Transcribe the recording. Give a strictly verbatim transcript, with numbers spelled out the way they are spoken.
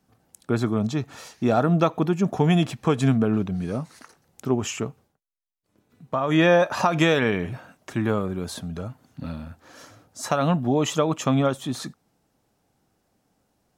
그래서 그런지 이 아름답고도 좀 고민이 깊어지는 멜로디입니다. 들어보시죠. 바위의 하겔 들려드렸습니다. 네. 사랑을 무엇이라고 정의할 수 있을